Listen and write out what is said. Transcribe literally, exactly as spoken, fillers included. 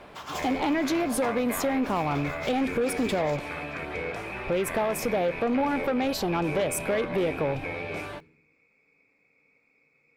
an energy-absorbing steering column, and cruise control. Please call us today for more information on this great vehicle.